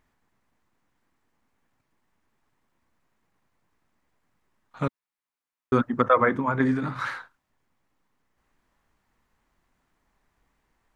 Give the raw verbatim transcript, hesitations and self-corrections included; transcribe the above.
हाँ, तो नहीं पता भाई तुम्हारे जितना।